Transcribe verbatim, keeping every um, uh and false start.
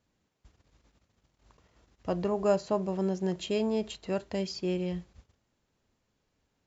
подруга особого назначения четвертая серия